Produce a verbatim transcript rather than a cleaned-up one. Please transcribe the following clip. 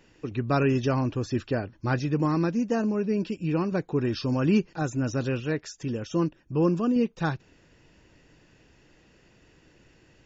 که برای جهان توصیف کرد. مجید محمدی در مورد اینکه ایران و کره شمالی از نظر رکس تیلرسون به عنوان یک تهدید